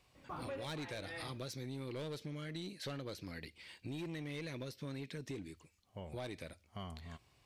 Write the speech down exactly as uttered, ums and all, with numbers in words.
ವಾರಿ ಥರ ಆ ಭಸ್ಮ ನೀವು ಲೋಹ ಭಸ್ಮ ಮಾಡಿ ಸ್ವರ್ಣ ಭಸ್ಮ ಮಾಡಿ ನೀರಿನ ಮೇಲೆ ಆ ಭಸ್ಮವನ್ನು ಇಟ್ಟರೆ ತೇಲ್ಬೇಕು ವಾರಿ ಥರ.